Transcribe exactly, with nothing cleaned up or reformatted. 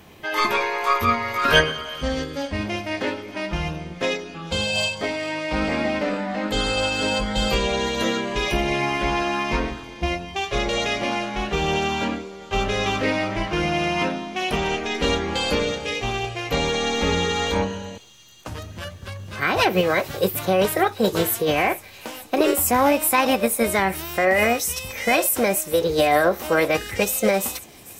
Hi everyone, it's Carrie's Little Piggies here, and I'm so excited. This is our first Christmas video for the Christmas